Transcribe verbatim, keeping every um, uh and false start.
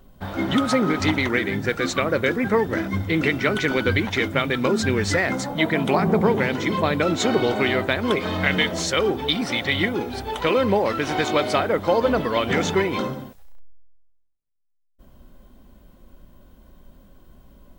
Using the T V ratings at the start of every program, in conjunction with the V-chip found in most newer sets, you can block the programs you find unsuitable for your family. And it's so easy to use. To learn more, visit this website or call the number on your screen.